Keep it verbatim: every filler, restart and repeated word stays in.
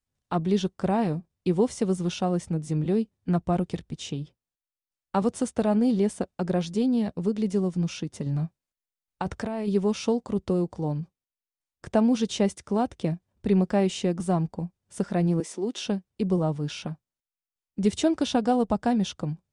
а ближе к краю и вовсе возвышалась над землей на пару кирпичей. А вот со стороны леса ограждение выглядело внушительно. От края его шел крутой уклон. К тому же часть кладки, примыкающая к замку, сохранилась лучше и была выше. Девчонка шагала по камешкам,